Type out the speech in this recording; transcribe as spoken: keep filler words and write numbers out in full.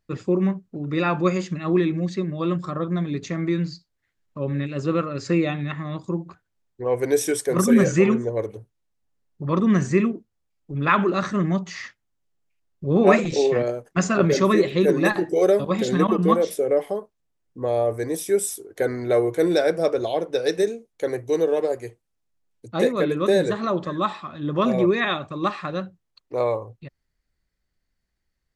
الفورمه وبيلعب وحش من اول الموسم، وهو اللي مخرجنا من التشامبيونز، او من الاسباب الرئيسيه يعني ان احنا نخرج. هو فينيسيوس كان برضه سيء قوي منزله النهارده. وبرضه منزله وملعبه لاخر الماتش وهو لا وحش يعني. هو مثلا مش كان هو بادئ في حلو، كان ليكو لا ده كوره وحش كان من اول ليكو كوره الماتش. بصراحه مع فينيسيوس، كان لو كان لعبها بالعرض عدل كان الجون الرابع جه. الت... ايوه، كان اللي الواد التالت. اتزحلق وطلعها، اللي بالدي اه وقع طلعها ده اه يعني.